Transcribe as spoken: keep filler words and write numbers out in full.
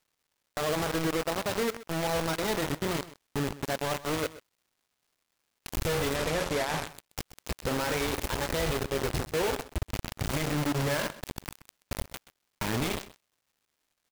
Kalau kemarin dulu utama tadi mall money-nya ada di sini. Kita keluar dulu. Tuh ingat-ingat ya. Kemari anaknya duduk-duduk situ. Ini dindingnya. Nah ini